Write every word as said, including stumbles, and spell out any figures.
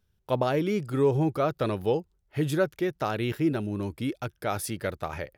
قبائلی گروہوں کا تنوع ہجرت کے تاریخی نمونوں کی عکاسی کرتا ہے۔